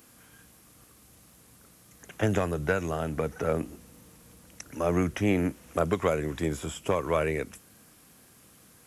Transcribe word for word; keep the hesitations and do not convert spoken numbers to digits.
Depends on the deadline, but um, my routine, my book writing routine is to start writing at